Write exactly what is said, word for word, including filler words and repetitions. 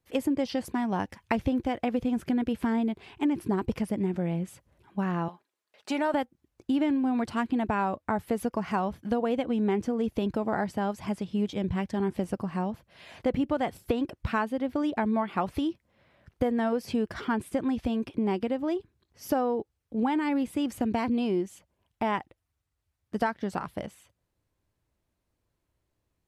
Isn't this just my luck? I think that everything's going to be fine, and, and it's not because it never is. Wow. Do you know that even when we're talking about our physical health, the way that we mentally think over ourselves has a huge impact on our physical health? The people that think positively are more healthy than those who constantly think negatively. So when I receive some bad news at the doctor's office,